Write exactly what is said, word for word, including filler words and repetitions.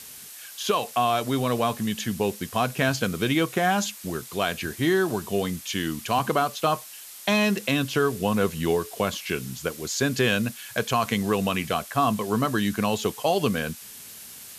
So uh, we want to welcome you to both the podcast and the video cast. We're glad you're here. We're going to talk about stuff and answer one of your questions that was sent in at talking real money dot com. But remember, you can also call them in